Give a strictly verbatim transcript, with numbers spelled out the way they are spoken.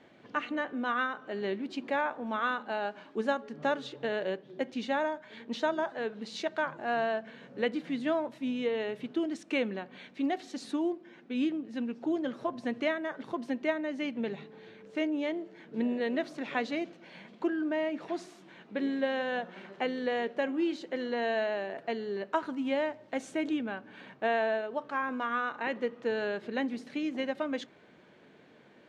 احنا مع اللوتيكا ومع وزاره الترج التجاره ان شاء الله باش يقع لا ديفوزيون في في تونس كامله في نفس السوم. يلزم يكون الخبز نتاعنا الخبز نتاعنا زايد ملح. ثانيا من نفس الحاجات كل ما يخص بالترويج الأغذية السليمة وقع مع عدة في الاندستري زي فما